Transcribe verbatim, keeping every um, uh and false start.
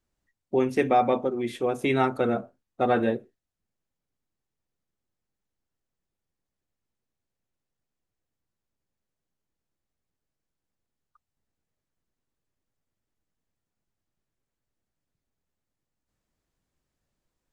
कौन से बाबा पर विश्वास ही ना करा करा जाए।